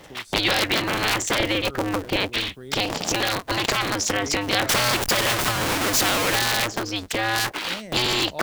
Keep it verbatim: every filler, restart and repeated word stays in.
yo ahí viendo una serie como que, que, que la única demostración de afecto era con los abrazos y ya, y